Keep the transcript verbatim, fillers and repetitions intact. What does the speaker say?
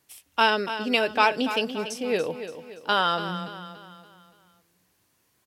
Um, you know, it got me thinking too. Um,